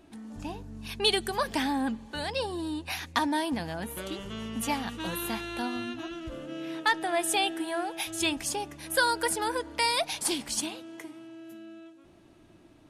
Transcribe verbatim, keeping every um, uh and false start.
でミルクもたっぷり。甘いのがお好き？じゃあお砂糖も。あとはシェイクよ。シェイクシェイク。そうお菓子も振ってシェイクシェイク。